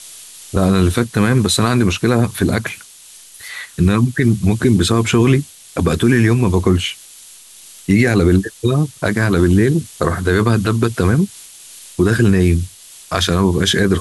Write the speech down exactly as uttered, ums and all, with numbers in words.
لا انا اللي فات تمام، بس انا عندي مشكله في الاكل، ان انا ممكن ممكن بسبب شغلي ابقى طول اليوم ما باكلش. يجي على بالليل بقى، اجي على بالليل اروح دبيبها الدبه تمام وداخل نايم، عشان انا ما ببقاش قادر